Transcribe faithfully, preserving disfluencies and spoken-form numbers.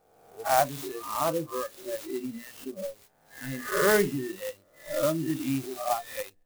opposite autograph that video, so I encourage you to come to Jesus by Faith.